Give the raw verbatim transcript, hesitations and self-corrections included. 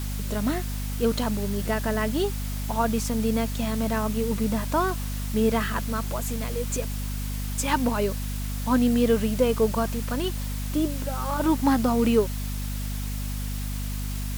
भित्रमा एउटा भूमिकाका लागि अडिसन दिन क्यामेरा अघि उभिँदा त मेरा हातमा पसिनाले च्याप च्याप भयो अनि मेरो हृदयको गति पनि तीव्र रूपमा दौडियो।